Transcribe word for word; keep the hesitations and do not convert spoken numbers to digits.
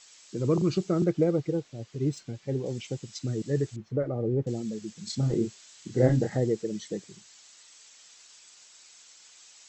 انا برضه شفت عندك لعبه كده بتاعت ريس كانت حلوه قوي، مش فاكر اسمها ايه، لعبه سباق العربيات اللي عندك دي كان اسمها ايه؟ جراند حاجه كده مش فاكر.